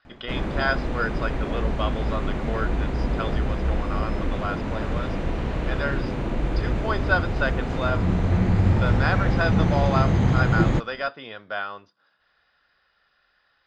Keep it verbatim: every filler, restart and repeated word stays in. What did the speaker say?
the game cast where it's like the little bubbles on the court that tells you what's going on, what the last play was. And there's two point seven seconds left. The Mavericks have the ball out from timeout, so they got the inbounds.